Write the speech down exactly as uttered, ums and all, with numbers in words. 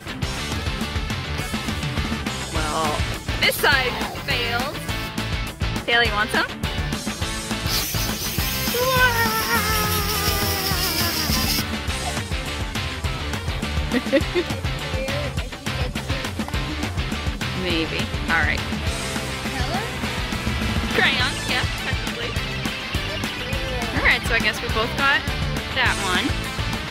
Well, this side failed. Taylor, you want some? Maybe. Alright. Color? Crayon, yeah, technically. Alright, so I guess we both got that one.